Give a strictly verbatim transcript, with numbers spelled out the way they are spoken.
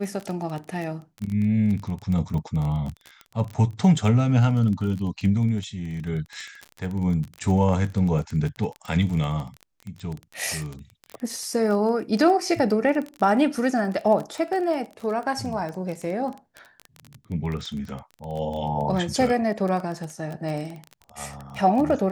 있었던 것 같아요. 음, 그렇구나, 그렇구나. 아, 보통 전람회 하면은 그래도 김동률 씨를 대부분 좋아했던 것 같은데 또 아니구나. 이쪽 그 글쎄요, 이동욱 씨가 노래를 많이 부르진 않는데, 어, 최근에 돌아가신 거 음, 알고 계세요? 그건 몰랐습니다. 어, 어, 진짜요. 최근에 돌아가셨어요. 네. 아, 병으로 그러시.